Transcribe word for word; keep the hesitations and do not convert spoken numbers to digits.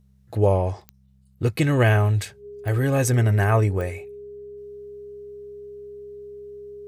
wall. Looking around, I realize I'm in an alleyway.